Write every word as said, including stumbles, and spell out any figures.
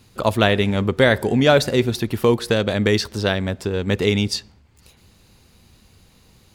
afleiding beperken om juist even een stukje focus te hebben en bezig te zijn met, uh, met één iets.